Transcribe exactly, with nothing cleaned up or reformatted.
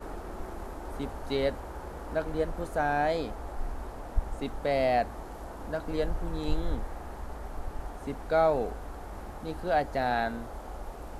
สิบเจ็ดนักเรียนผู้ชายสิบแปดนักเรียนผู้หญิงสิบเก้านี่คืออาจารย์